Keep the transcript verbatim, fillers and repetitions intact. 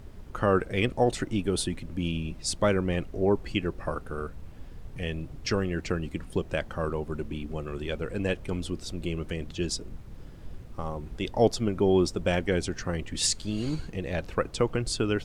card and alter ego, so you could be Spider-Man or Peter Parker. And during your turn, you could flip that card over to be one or the other. And that comes with some game advantages. Um, the ultimate goal is the bad guys are trying to scheme and add threat tokens to their